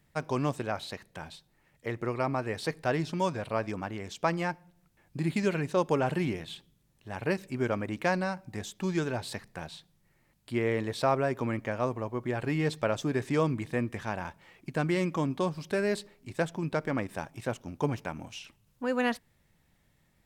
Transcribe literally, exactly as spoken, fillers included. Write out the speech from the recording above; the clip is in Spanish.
Conoce las sectas, el programa de sectarismo de Radio María España, dirigido y realizado por las R I E S, la Red Iberoamericana de Estudio de las Sectas. Quien les habla y como encargado por la propia R I E S para su dirección, Vicente Jara. Y también con todos ustedes, Izaskun Tapia Maiza. Izaskun, ¿cómo estamos? Muy buenas.